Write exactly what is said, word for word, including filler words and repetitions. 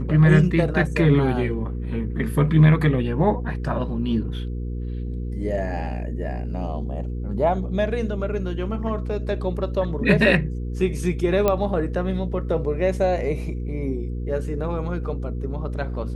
El primer artista que lo Internacional. llevó. Él, él fue el primero que lo llevó a Estados Unidos. Ya, ya, no, me, ya me rindo, me rindo. Yo mejor te, te compro tu hamburguesa. Si, si quieres, vamos ahorita mismo por tu hamburguesa y, y, y así nos vemos y compartimos otras cosas.